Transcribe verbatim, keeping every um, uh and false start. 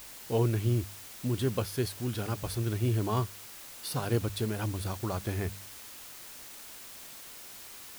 ओह नहीं, मुझे बस से स्कूल जाना पसंद नहीं है माँ। सारे बच्चे मेरा मजाक उड़ाते हैं।